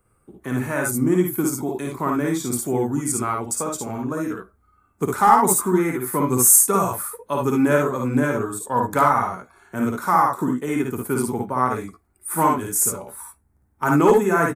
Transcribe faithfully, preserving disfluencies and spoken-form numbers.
and has many physical incarnations for a reason I will touch on later. The Ka was created from the stuff of the netter of netters, or God, and the Ka created the physical body from itself. I know the idea